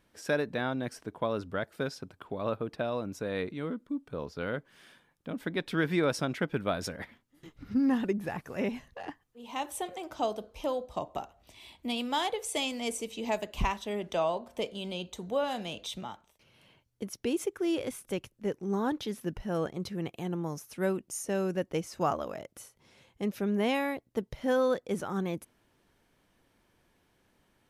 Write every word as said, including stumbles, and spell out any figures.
Set it down next to the koala's breakfast at the Koala Hotel and say, "Your poop pill, sir. Don't forget to review us on TripAdvisor." Not exactly. We have something called a pill popper. Now, you might have seen this if you have a cat or a dog that you need to worm each month. It's basically a stick that launches the pill into an animal's throat so that they swallow it. And from there, the pill is on its